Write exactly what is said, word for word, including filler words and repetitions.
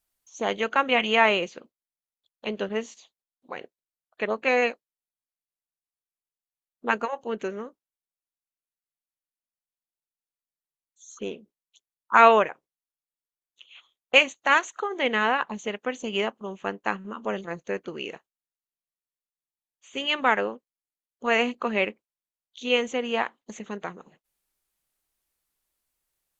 O sea, yo cambiaría eso. Entonces, bueno, creo que van como puntos, ¿no? Sí. Ahora, estás condenada a ser perseguida por un fantasma por el resto de tu vida. Sin embargo, puedes escoger quién sería ese fantasma.